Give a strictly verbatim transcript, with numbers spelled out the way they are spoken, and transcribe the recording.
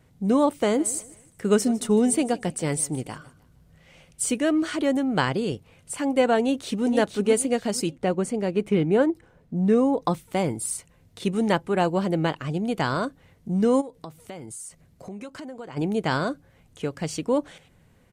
No offense, 그것은 좋은 생각 같지 않습니다. 지금 하려는 말이 상대방이 기분 나쁘게 생각할 수 있다고 생각이 들면 no offense, 기분 나쁘라고 하는 말 아닙니다. No offense, 공격하는 것 아닙니다. 기억하시고